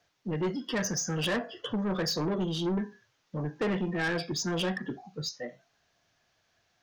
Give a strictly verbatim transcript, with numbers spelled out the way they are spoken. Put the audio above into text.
La dédicace à saint Jacques trouverait son origine dans le pèlerinage de saint Jacques de Compostelle.